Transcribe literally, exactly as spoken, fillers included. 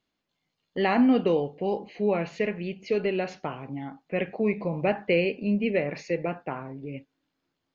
L'anno dopo fu al servizio della Spagna, per cui combatté in diverse battaglie.